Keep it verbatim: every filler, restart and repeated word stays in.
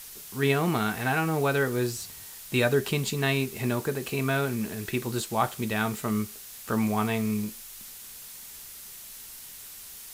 Ryoma, and I don't know whether it was the other Kinshi Night Hinoka that came out, and, and people just walked me down from from wanting